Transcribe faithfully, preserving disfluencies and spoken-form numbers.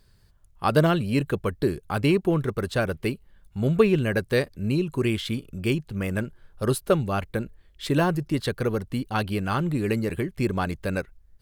அதனால் ஈர்க்கப்பட்டு அதே போன்ற பிரச்சாரத்தை மும்பையில் நடத்த Neil Qureshi, Keith Menon, Rustom warden, Shiladitya சக்கரவர்த்தி ஆகிய நான்கு இளைஞர்கள் தீர்மானித்தனர்.